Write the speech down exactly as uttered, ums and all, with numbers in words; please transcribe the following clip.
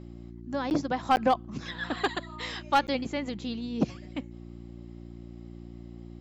No, I used to buy hot dog for twenty cents with chilli